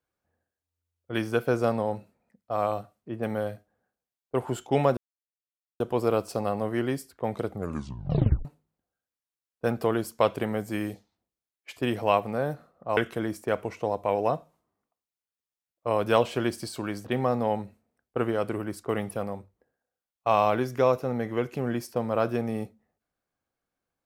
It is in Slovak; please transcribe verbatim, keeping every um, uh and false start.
list Efezanom a ideme trochu skúmať a pozerať sa na nový list, konkrétne list. Tento list patrí medzi štyri hlavné a veľké listy apoštola Pavla. Ďalšie listy sú list Rimanom, prvý a druhý list Korinťanom. A list Galatianom je k veľkým listom radený